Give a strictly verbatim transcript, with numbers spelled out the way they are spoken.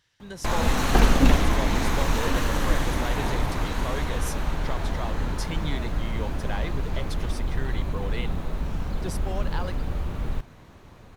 In the spot, responded and the threat was later deemed to be bogus. Trump's trial continued in New York today with extra security brought in. To sport, Alex